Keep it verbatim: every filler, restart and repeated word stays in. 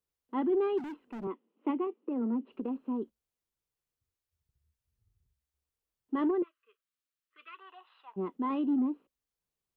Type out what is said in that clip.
危ないですから下がってお待ちください。まもなく下り列車が参ります。